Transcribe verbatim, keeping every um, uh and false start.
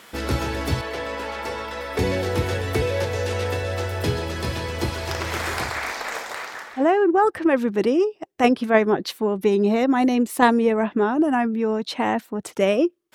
Hello and welcome everybody. Thank you very much for being here. My name's Samia Rahman and I'm your chair for today.